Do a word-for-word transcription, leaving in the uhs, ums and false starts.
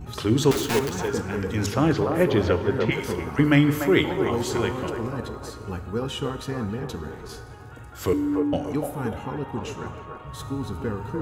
Flusel surfaces and incisal edges of the teeth remain free of silicone. Like whale sharks and manta rays. You'll find harlequin shrimp, schools of barracuda.